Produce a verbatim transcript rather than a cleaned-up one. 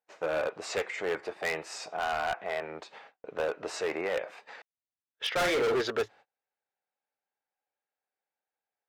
the, the Secretary of Defence uh, and the, the C D F. Australian Elizabeth